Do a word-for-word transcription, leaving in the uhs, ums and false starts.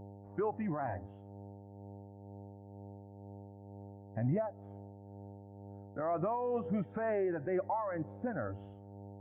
filthy rags. And yet, there are those who say that they aren't sinners,